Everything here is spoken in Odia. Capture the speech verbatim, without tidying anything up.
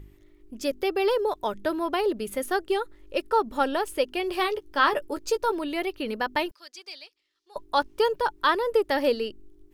ଯେତେବେଳେ ମୋ ଅଟୋମୋବାଇଲ୍ ବିଶେଷଜ୍ଞ ଏକ ଭଲ ସେକେଣ୍ଡ୍ ହ୍ୟାଣ୍ଡ୍ କାର୍ ଉଚିତ ମୂଲ୍ୟରେ କିଣିବା ପାଇଁ ଖୋଜିଦେଲେ, ମୁଁ ଅତ୍ୟନ୍ତ ଆନନ୍ଦିତ ହେଲି।